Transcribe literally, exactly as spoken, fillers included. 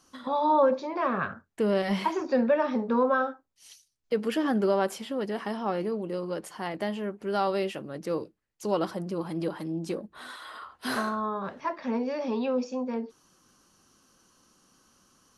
哦，真的啊？对，他是准备了很多吗？也不是很多吧，其实我觉得还好，也就五六个菜，但是不知道为什么就做了很久很久很久。哦，他可能就是很用心在